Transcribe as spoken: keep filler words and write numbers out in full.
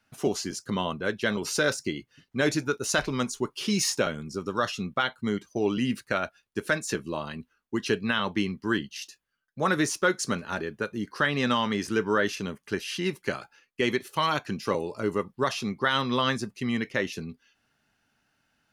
Forces commander, General Syrskyi, noted that the settlements were keystones of the Russian Bakhmut-Horlivka defensive line, which had now been breached. One of his spokesmen added that the Ukrainian army's liberation of Klishchiivka gave it fire control over Russian ground lines of communication